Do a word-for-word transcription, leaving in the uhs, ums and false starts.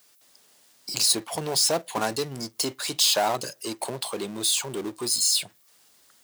Il se prononça pour l'indemnité Pritchard et contre les motions de l'opposition.